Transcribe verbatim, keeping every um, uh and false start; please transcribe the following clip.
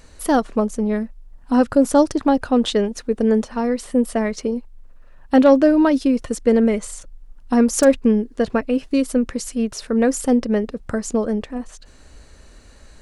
Self, Monseigneur, I have consulted my conscience with an entire sincerity, and although my youth has been amiss, I am certain that my atheism proceeds from no sentiment of personal interest.